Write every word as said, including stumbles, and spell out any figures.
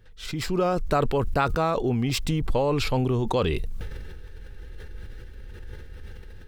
শিশুরা তারপর টাকা ও মিষ্টি ফল সংগ্রহ করে।